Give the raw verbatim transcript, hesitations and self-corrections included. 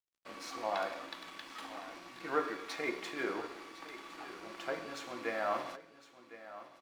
Slide. You can rip your tape too. Tighten this one down.